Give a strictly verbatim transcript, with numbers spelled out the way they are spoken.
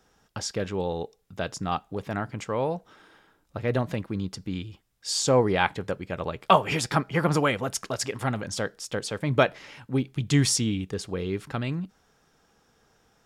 a schedule that's not within our control. Like, I don't think we need to be so reactive that we got to like, oh, here's a come, here comes a wave. Let's, let's get in front of it and start, start surfing. But we, we do see this wave coming.